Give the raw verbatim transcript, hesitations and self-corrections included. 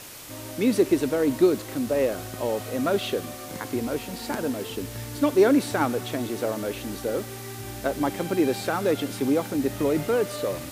Music is a very good conveyor of emotion, happy emotion, sad emotion. It's not the only sound that changes our emotions though. At my company, The Sound Agency, we often deploy birdsong.